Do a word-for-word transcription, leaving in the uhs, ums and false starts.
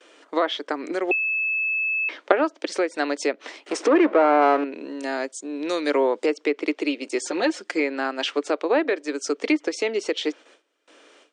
ваши там нервы. Пожалуйста, присылайте нам эти истории по номеру пять пять три три в виде смс и на наш WhatsApp и Viber девять ноль три сто семьдесят шесть.